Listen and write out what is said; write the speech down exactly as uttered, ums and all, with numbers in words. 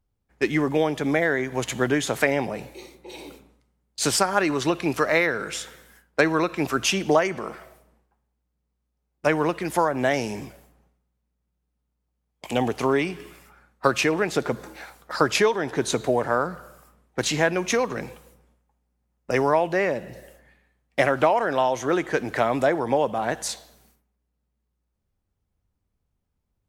that you were going to marry was to produce a family. Society was looking for heirs. They were looking for cheap labor. They were looking for a name. Number three, her children, her children could support her, but she had no children. They were all dead. And her daughter-in-laws really couldn't come. They were Moabites.